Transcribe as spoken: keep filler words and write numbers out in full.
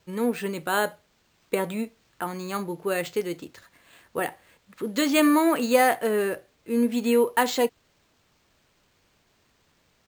Non, je n'ai pas perdu en ayant beaucoup acheté de titres. Voilà. Deuxièmement, il y a euh, une vidéo à chaque